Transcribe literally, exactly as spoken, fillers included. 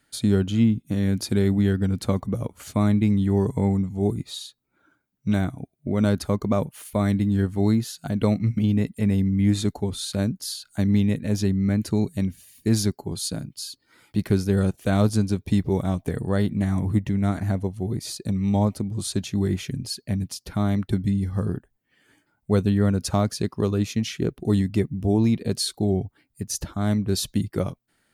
C R G, and today we are going to talk about finding your own voice. Now, when I talk about finding your voice, I don't mean it in a musical sense. I mean it as a mental and physical sense, because there are thousands of people out there right now who do not have a voice in multiple situations, and it's time to be heard. Whether you're in a toxic relationship or you get bullied at school, it's time to speak up.